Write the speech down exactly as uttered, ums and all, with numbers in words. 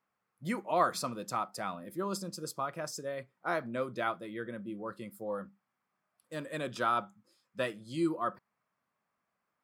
you are some of the top talent. If you're listening to this podcast today, I have no doubt that you're going to be working for in, in a job that you are